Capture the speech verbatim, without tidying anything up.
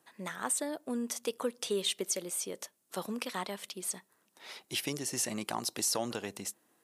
Nase und Dekolleté spezialisiert. Warum gerade auf diese? Ich finde, es ist eine ganz besondere Dis-